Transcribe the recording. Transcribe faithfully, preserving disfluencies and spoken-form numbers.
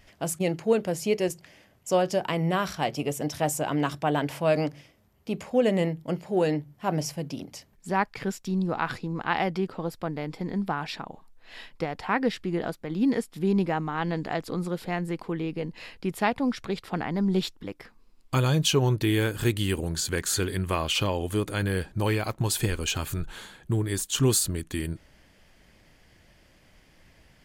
Was hier in Polen passiert ist, sollte ein nachhaltiges Interesse am Nachbarland folgen. Die Polinnen und Polen haben es verdient, sagt Christine Joachim, A R D-Korrespondentin in Warschau. Der Tagesspiegel aus Berlin ist weniger mahnend als unsere Fernsehkollegin. Die Zeitung spricht von einem Lichtblick. Allein schon der Regierungswechsel in Warschau wird eine neue Atmosphäre schaffen. Nun ist Schluss mit den